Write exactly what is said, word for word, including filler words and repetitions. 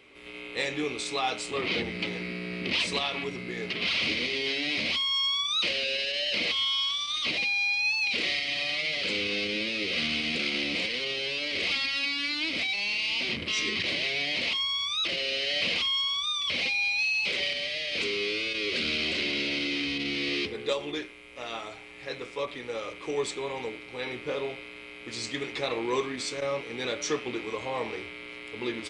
And doing the slide slurp thing again. Slide with a bend. Shit. I doubled it. Uh, had the fucking uh, chorus going on the whammy pedal, which is giving it kind of a rotary sound, and then I tripled it with a harmony. I believe it's